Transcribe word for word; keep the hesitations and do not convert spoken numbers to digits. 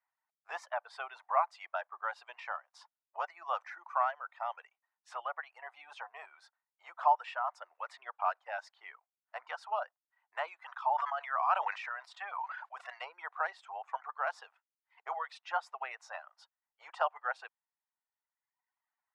This episode is brought to you by Progressive Insurance. Whether you love true crime or comedy, celebrity interviews or news, you call the shots on what's in your podcast queue. And guess what? Now you can call them on your auto insurance too, with the Name Your Price tool from Progressive. It works just the way it sounds. You tell Progressive...